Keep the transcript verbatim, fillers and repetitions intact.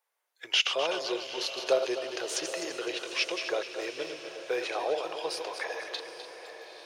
In Stralsund musst du dann den Intercity in Richtung Stuttgart nehmen, welcher auch in Rostock hält.